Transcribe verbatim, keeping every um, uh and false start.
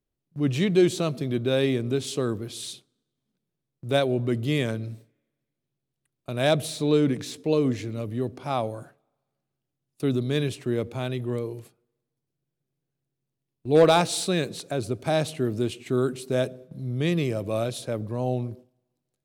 Would you do something today in this service that will begin an absolute explosion of your power through the ministry of Piney Grove? Lord, I sense as the pastor of this church that many of us have grown